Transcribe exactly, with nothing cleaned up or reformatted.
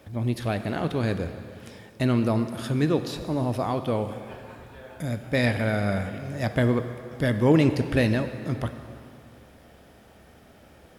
nog niet gelijk een auto hebben. En om dan gemiddeld anderhalve auto uh, per, uh, ja, per, per woning te plannen, een